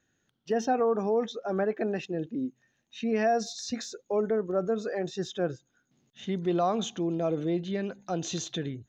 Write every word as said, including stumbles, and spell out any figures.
Jessa Rhodes holds American nationality. She has six older brothers and sisters. She belongs to Norwegian ancestry.